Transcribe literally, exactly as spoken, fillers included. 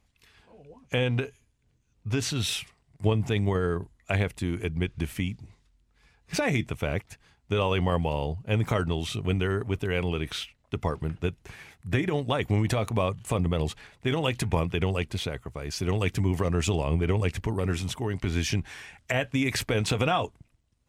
And this is one thing where I have to admit defeat, because I hate the fact that Oli Marmol and the Cardinals, when they're with their analytics department, that they don't like, when we talk about fundamentals, they don't like to bunt, they don't like to sacrifice, they don't like to move runners along, they don't like to put runners in scoring position at the expense of an out.